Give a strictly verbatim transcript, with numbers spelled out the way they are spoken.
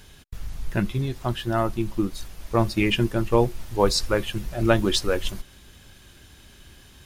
Continued functionality includes pronunciation control, voice selection, and language selection.